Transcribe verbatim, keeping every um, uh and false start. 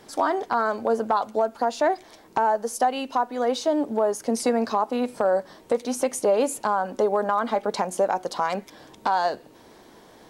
This one um, was about blood pressure. Uh, the study population was consuming coffee for fifty-six days. Um, they were non-hypertensive at the time. Uh,